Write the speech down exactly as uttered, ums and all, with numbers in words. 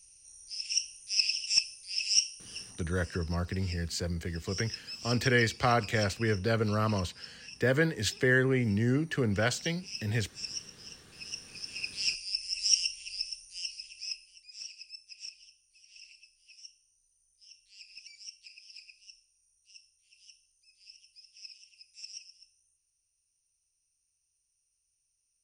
The Director of Marketing here at Seven Figure Flipping. On today's podcast, we have Devin Ramos. Devin is fairly new to investing, and his